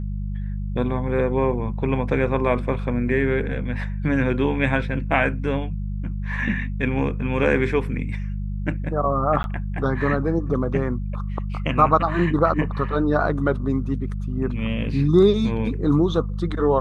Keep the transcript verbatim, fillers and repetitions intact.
قال له اعمل ايه يا بابا؟ كل ما تاجي اطلع الفرخة من جيبي من هدومي عشان اعدهم الم- المراقب يشوفني. يا ده جمدان الجمدان. طب يعني انا عندي بقى نقطة تانية اجمد من دي بكتير. ماشي. ليه قول. الموزة بتجري